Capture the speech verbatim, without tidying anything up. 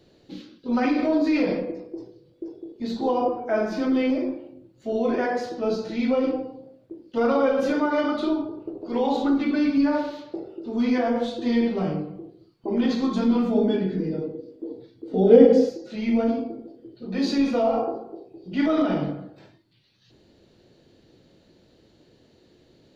तो नाइन कौन सी है, इसको आप एलसीएम लेंगे, four x plus three Y, twelve LCM आ गया बच्चों, क्रॉस मल्टीप्लाई किया तो वही है स्ट्रेट लाइन, हमने इसको जनरल फॉर्म में लिख दिया फोर एक्स थ्री वाई, तो this is the given line.